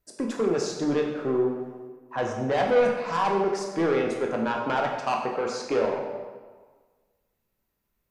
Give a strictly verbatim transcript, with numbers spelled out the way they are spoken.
It's between a student who has never had an experience with a mathematic topic or skill